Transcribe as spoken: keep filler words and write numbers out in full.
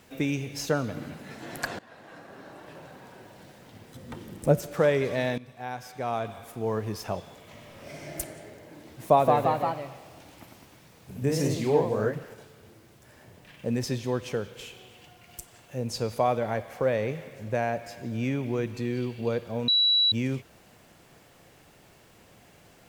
the sermon. Let's pray and ask God for his help. Father, Father, Father, this is your word, and this is your church. And so, Father, I pray that you would do what only you